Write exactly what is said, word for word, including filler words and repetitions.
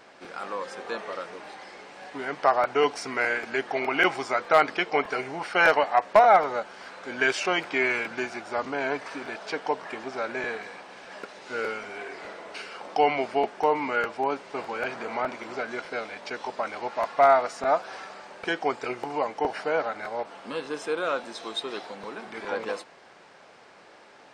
Alors, c'est un paradoxe. Oui, un paradoxe, mais les Congolais vous attendent. Que comptez-vous faire à part les soins, que les examens, les check-up que vous allez, euh, comme, vos, comme votre voyage demande que vous allez faire les check-up en Europe, à part ça, que comptez-vous encore faire en Europe? Mais je serai à la disposition des Congolais, de la diaspora.